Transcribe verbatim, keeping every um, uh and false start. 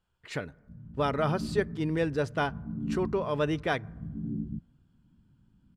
क्षण वा रहस्य किनमेल जस्ता छोटो अवधिका